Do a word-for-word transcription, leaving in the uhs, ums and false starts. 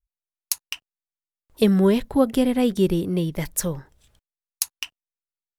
ĩmwe kuongerera igĩrĩ nĩ ithatũ.